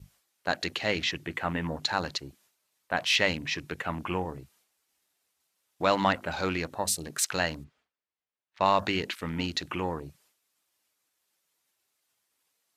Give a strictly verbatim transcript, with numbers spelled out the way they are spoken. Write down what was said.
that decay should become immortality, that shame should become glory. Well might the holy apostle exclaim, "Far be it from me to glory."